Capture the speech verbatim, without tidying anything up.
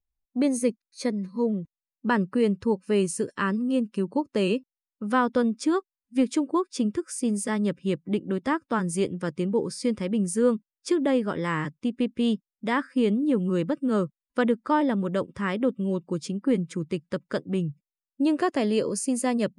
Biên dịch Trần Hùng. Bản quyền thuộc về dự án nghiên cứu quốc tế. Vào tuần trước, việc Trung Quốc chính thức xin gia nhập Hiệp định Đối tác Toàn diện và Tiến bộ Xuyên Thái Bình Dương, trước đây gọi là T P P, đã khiến nhiều người bất ngờ và được coi là một động thái đột ngột của chính quyền Chủ tịch Tập Cận Bình. Nhưng các tài liệu xin gia nhập